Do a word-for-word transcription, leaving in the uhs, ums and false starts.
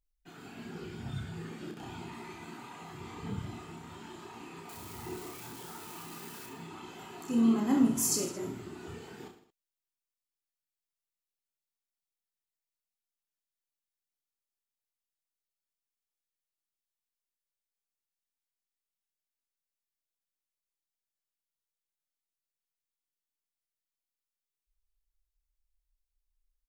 దీన్ని మనం మిక్స్ చేద్దాం.